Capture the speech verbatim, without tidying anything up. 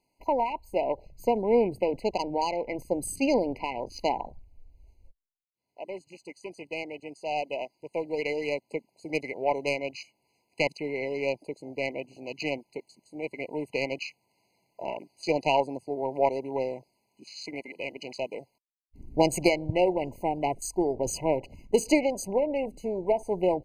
Collapsed, though. Some rooms, though, took on water and some ceiling tiles fell. Uh, there's just extensive damage inside. Uh, the third grade area took significant water damage. The cafeteria area took some damage, and the gym took some significant roof damage. Um, ceiling tiles on the floor, water everywhere. Just significant damage inside there. Once again, no one from that school was hurt. The students were moved to Russellville